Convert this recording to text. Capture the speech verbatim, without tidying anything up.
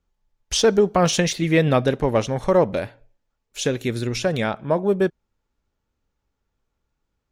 Przebył pan szczęśliwie nader poważną chorobę. Wszelkie wzruszenia mogłyby